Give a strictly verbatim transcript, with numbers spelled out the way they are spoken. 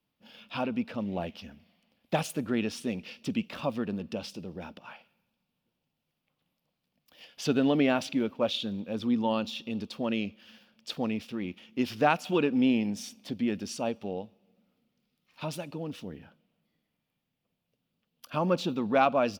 how to become like him. That's the greatest thing, to be covered in the dust of the rabbi. So then let me ask you a question as we launch into twenty twenty-three. If that's what it means to be a disciple, how's that going for you? How much of the rabbi's